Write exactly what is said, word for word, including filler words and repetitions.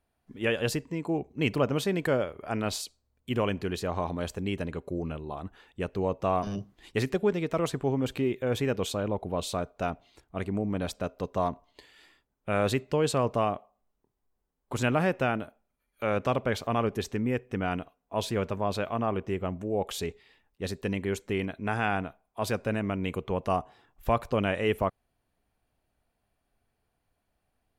Ja, ja sitten niinku, niin, tulee tämmöisiä niinku N S-idolin tyylisiä hahmoja, ja sitten niitä niinku kuunnellaan. Ja, tuota, mm. ja sitten kuitenkin Tarkovski puhui myöskin siitä tuossa elokuvassa, että ainakin mun mielestä, että tota, sitten toisaalta, kun sinne lähdetään tarpeeksi analyyttisesti miettimään asioita vaan se analytiikan vuoksi, ja sitten niin justiin nähdään asiat enemmän niin tuota, faktoina ja ei-faktoina,